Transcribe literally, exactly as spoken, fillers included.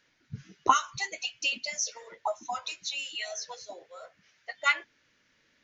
After the dictator's rule of forty-three years was over, the country